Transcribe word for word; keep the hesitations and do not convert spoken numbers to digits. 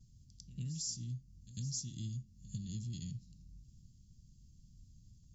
R C, M C A and A V A.